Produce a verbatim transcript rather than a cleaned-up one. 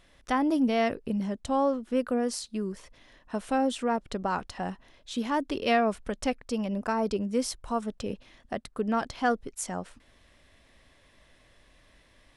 Standing there in her tall, vigorous youth, her furs wrapped about her, she had the air of protecting and guiding this poverty that could not help itself.